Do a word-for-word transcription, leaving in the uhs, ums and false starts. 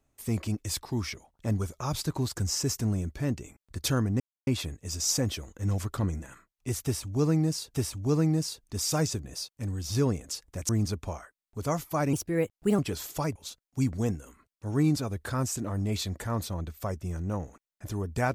thinking is crucial, and with obstacles consistently impending, determination is essential in overcoming them. It's this willingness, this willingness, decisiveness, and resilience that Marines apart. With our fighting spirit, we don't just fight, we win them. Marines are the constant our nation counts on to fight the unknown. And through adaptability